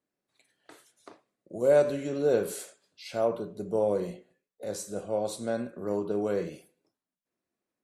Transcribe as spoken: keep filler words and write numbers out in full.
"Where do you live?" shouted the boy, as the horseman rode away.